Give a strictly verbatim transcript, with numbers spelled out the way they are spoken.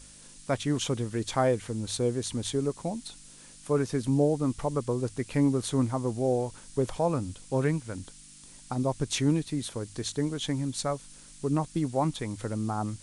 that you should have retired from the service, Monsieur le Comte, for it is more than probable that the king will soon have a war with Holland or England, and opportunities for distinguishing himself would not be wanting for a man